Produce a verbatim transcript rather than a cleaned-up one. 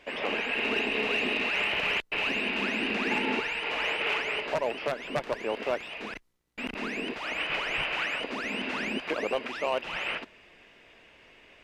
On old tracks, back up the old tracks. Get on the bumpy side.